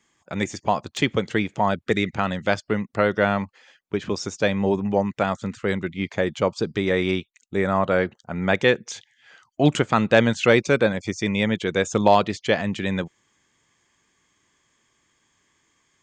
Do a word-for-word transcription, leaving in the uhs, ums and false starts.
And this is part of a two point three five billion pounds investment programme, which will sustain more than one thousand three hundred U K jobs at B A E, Leonardo and Meggitt. UltraFan demonstrator, I don't know if you've seen the image of this, the largest jet engine in the